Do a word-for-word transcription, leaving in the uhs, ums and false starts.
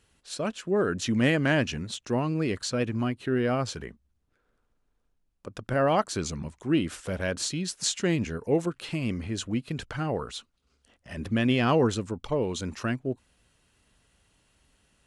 Such words, you may imagine, strongly excited my curiosity. But the paroxysm of grief that had seized the stranger overcame his weakened powers, and many hours of repose and tranquil